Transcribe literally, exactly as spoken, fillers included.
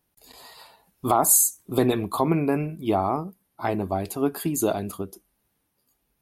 Was, wenn im kommenden Jahr eine weitere Krise eintritt?